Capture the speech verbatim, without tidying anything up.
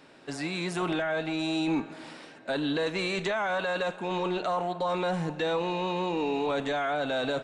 العزيز العليم الذي جعل لكم الأرض مهدا وجعل لكم